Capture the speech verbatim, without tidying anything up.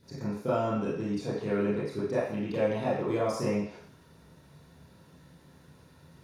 to confirm that the Tokyo Olympics would definitely be going ahead, but we are seeing